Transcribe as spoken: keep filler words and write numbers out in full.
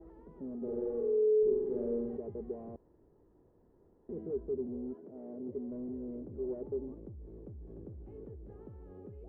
and uh, blah blah blah. It's like pretty neat. Um, you can name your weapons.